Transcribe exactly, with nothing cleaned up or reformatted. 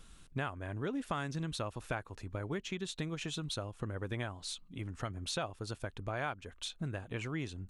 Now man really finds in himself a faculty by which he distinguishes himself from everything else, even from himself as affected by objects, and that is reason.